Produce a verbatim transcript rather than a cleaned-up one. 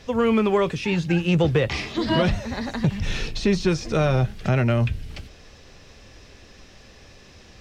the room in the world because she's the evil bitch. Right? She's just, uh, I don't know.